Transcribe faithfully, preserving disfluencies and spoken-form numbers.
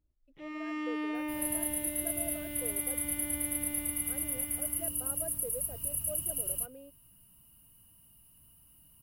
आनी हे असले बाबत सेवे खातीर पयशे मोडप आमी